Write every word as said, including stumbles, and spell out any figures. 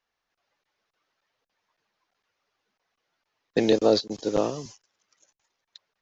Tenniḍ-asent dɣa?